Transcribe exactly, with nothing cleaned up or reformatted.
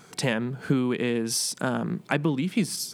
Tim, who is, um, I believe he's